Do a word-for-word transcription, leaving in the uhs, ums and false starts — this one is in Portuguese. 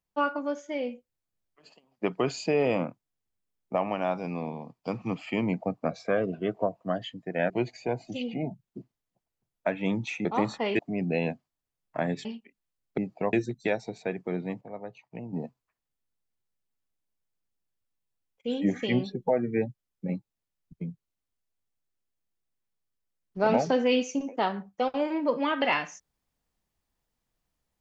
Falar com você. Sim. Depois você dá uma olhada no, tanto no filme quanto na série, vê qual que mais te interessa. Depois que você Sim. assistir, a gente, eu tenho Ok. certeza uma ideia a respeito. E certeza que essa série, por exemplo, ela vai te prender. Sim, E o filme sim. você pode ver também, enfim, tá Vamos bom? fazer isso então. Então, um um abraço.